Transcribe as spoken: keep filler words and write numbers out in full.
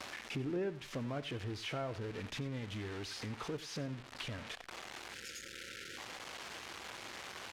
He lived for much of his childhood and teenage years in Cliffsend, Kent.